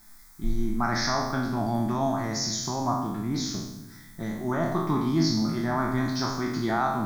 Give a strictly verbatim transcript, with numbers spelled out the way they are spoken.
E Marechal Cândido Rondon é, se soma a tudo isso. É, o ecoturismo ele é um evento que já foi criado